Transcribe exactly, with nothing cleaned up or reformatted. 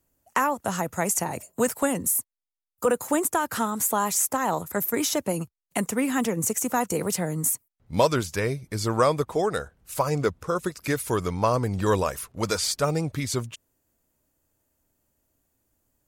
out the high price tag with Quince. Go to quince.com slash style for free shipping and three sixty-five day returns. Mother's Day is around the corner. Find the perfect gift for the mom in your life with a stunning piece of